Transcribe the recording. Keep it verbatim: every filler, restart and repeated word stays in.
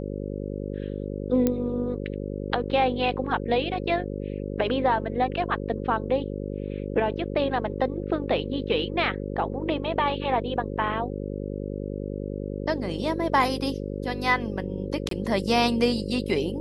Ừm, ok, nghe cũng hợp lý đó chứ. Vậy bây giờ mình lên kế hoạch từng phần đi. Rồi trước tiên là mình tính phương tiện di chuyển nè. Cậu muốn đi máy bay hay là đi bằng tàu? Tớ nghĩ á, máy bay đi cho nhanh, mình tiết kiệm thời gian đi di chuyển.